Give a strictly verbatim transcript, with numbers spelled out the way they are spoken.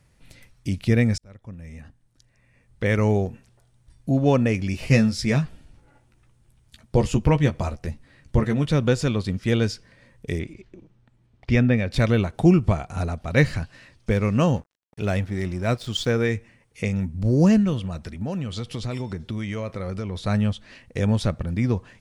y quieren estar con ella. Pero hubo negligencia por su propia parte, porque muchas veces los infieles eh, tienden a echarle la culpa a la pareja, pero no, la infidelidad sucede en buenos matrimonios. Esto es algo que tú y yo a través de los años hemos aprendido.